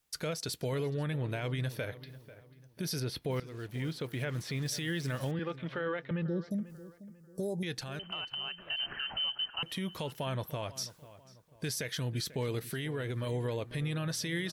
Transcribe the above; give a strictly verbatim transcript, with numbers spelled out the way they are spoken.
Discussed, a spoiler warning will now be in effect. This is a spoiler review, so if you haven't seen the series and are only looking for a recommendation, there will be a time two called Final Thoughts. This section will be spoiler-free, where I give my overall opinion on a series,